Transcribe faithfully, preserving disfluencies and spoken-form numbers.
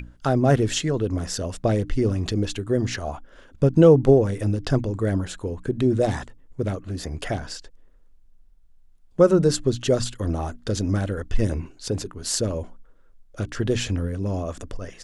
I might have shielded myself by appealing to Mister Grimshaw, but no boy in the Temple Grammar School could do that without losing caste. Whether this was just or not doesn't matter a pin, since it was so, a traditionary law of the place.